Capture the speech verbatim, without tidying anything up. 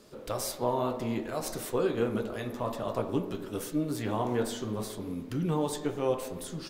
Das war die erste Folge mit ein paar Theatergrundbegriffen. Sie haben jetzt schon was vom Bühnenhaus gehört, vom Zuschauer.